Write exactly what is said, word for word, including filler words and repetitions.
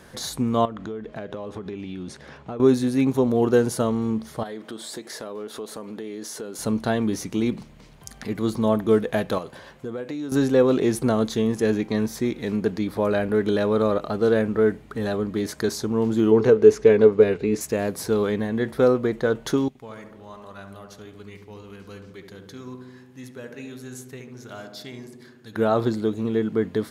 It's not good at all for daily use. I was using for more than some five to six hours for some days, uh, some time basically. It was not good at all. The battery usage level is now changed, as you can see in the default Android eleven or other Android eleven based custom ROMs. You don't have this kind of battery stats. So in Android twelve beta two point one, or I'm not sure even it was available in beta two, these battery usage things are changed. The graph is looking a little bit different.